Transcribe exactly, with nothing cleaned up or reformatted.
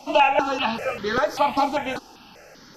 बेलायत सरकारजों